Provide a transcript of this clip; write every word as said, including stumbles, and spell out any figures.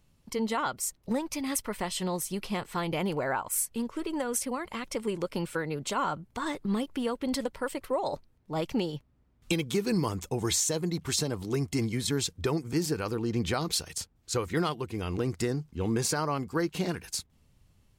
in jobs. LinkedIn has professionals you can't find anywhere else, including those who aren't actively looking for a new job, but might be open to the perfect role, like me. In a given month, over seventy percent of LinkedIn users don't visit other leading job sites. So if you're not looking on LinkedIn, you'll miss out on great candidates